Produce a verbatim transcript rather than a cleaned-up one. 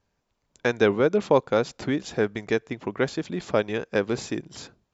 and their weather forecast tweets have been getting progressively funnier ever since